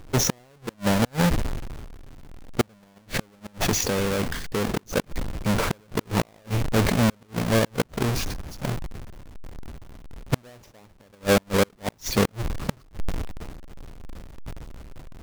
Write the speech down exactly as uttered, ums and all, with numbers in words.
decide the manner for the man for women to stay, like, fit is, like, incredibly high, like, in the movie world, at least, so. Congrats back, by the way, on the weight loss, too.